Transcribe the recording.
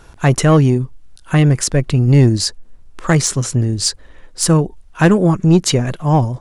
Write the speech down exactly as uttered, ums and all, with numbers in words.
I tell you, I am expecting news, priceless news, so I don't want Mitya at all.